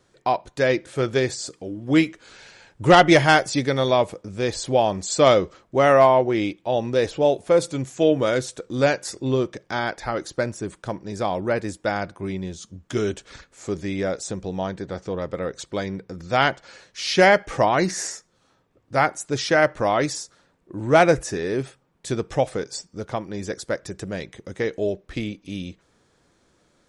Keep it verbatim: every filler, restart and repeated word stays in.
update for this week. Grab your hats, you're going to love this one. So, where are we on this? Well, first and foremost, let's look at how expensive companies are. Red is bad, green is good for the uh, simple-minded. I thought I better explain that. Share price, that's the share price relative to the profits the company is expected to make, okay, or P E.